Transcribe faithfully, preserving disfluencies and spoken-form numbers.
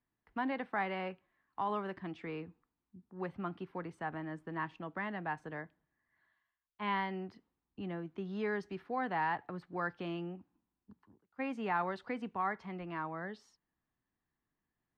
Monday to Friday, all over the country, with Monkey forty-seven as the national brand ambassador. And, you know, the years before that, I was working crazy hours, crazy bartending hours,